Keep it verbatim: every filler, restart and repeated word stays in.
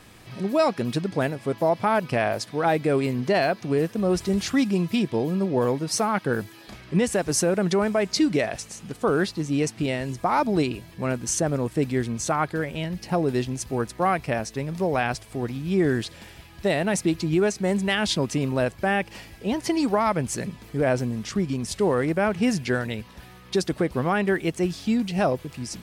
And welcome to the Planet Football Podcast, where I go in-depth with the most intriguing people in the world of soccer. In this episode, I'm joined by two guests. The first is E S P N's Bob Ley, one of the seminal figures in soccer and television sports broadcasting of the last forty years. Then I speak to U S men's national team left back, Antonee Robinson, who has an intriguing story about his journey. Just a quick reminder, it's a huge help if you subscribe